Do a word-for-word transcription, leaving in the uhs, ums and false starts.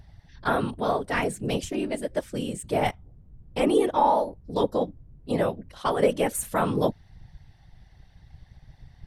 Um, well, guys, make sure you visit the Fleas. Get any and all local, you know, holiday gifts from local